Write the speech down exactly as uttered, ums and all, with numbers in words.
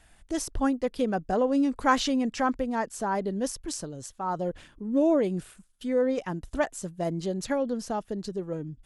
At this point there came a bellowing and crashing and tramping outside, and Miss Priscilla's father, roaring fury and threats of vengeance, hurled himself into the room.